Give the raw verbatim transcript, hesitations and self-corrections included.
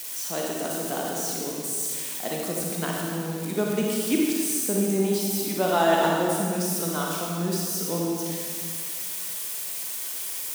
ist heute dafür da, dass sie uns einen kurzen, knackigen Überblick gibt, damit ihr nicht überall anrufen müsst und nachschauen müsst und